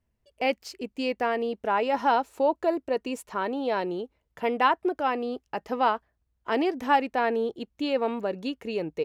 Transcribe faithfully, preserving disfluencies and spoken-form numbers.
H इत्येतानि प्रायः focal प्रतिस्थानीयानि, खण्डात्मकानि अथवा अनिर्धारितानि इत्येवं वर्गीक्रियन्ते।